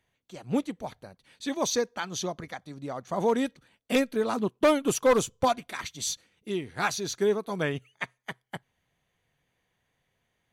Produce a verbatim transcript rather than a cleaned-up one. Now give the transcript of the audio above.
que é muito importante. Se você está no seu aplicativo de áudio favorito, entre lá no Tonho dos Couros Podcasts e já se inscreva também.